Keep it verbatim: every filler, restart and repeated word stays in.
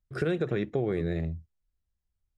그러니까 더 이뻐 보이네.